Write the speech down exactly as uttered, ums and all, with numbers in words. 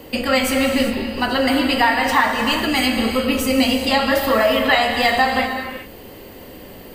एक वैसे में बिल्कुल मतलब नहीं बिगाड़ना चाहती थी, तो मैंने बिल्कुल भी इसे नहीं किया, बस थोड़ा ही ट्राई किया था। बट